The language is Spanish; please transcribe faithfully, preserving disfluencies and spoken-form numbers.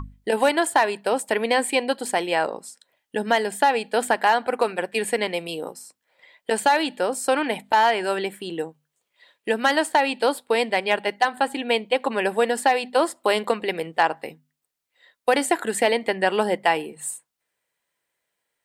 Los buenos hábitos terminan siendo tus aliados. Los malos hábitos acaban por convertirse en enemigos. Los hábitos son una espada de doble filo. Los malos hábitos pueden dañarte tan fácilmente como los buenos hábitos pueden complementarte. Por eso es crucial entender los detalles.